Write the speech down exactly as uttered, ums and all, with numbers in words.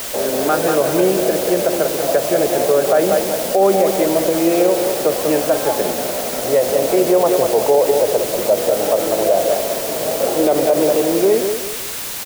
Más de dos mil trescientas certificaciones en todo el país, hoy aquí en Montevideo doscientas setenta. Bien, ¿en qué idioma se enfocó esta certificación en particular? Fundamentalmente en inglés.